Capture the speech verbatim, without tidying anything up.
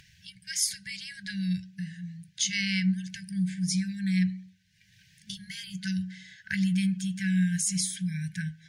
In questo periodo eh, c'è molta confusione in merito all'identità sessuata.